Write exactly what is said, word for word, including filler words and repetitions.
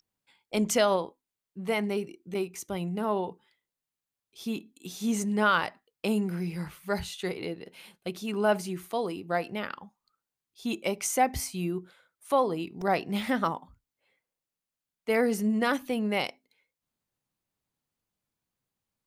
Until then they they explain, no, he he's not angry or frustrated. Like, he loves you fully right now. He accepts you fully right now. There is nothing that